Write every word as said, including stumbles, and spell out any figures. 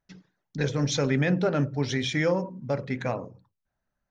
Des d'on s'alimenten en posició vertical.